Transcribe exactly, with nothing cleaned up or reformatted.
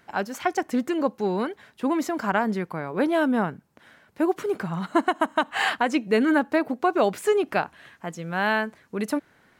아주 살짝 들뜬 것뿐 조금 있으면 가라앉을 거예요. 왜냐하면 배고프니까. 아직 내 눈앞에 국밥이 없으니까. 하지만 우리 청